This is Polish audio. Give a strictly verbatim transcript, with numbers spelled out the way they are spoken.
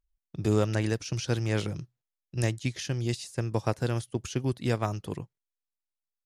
Byłem najlepszym szermierzem, najdzikszym jeźdźcem bohaterem stu przygód i awantur.